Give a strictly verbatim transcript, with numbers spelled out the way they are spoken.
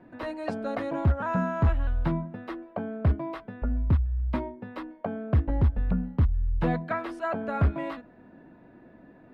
Niggas turning around. There comes a time.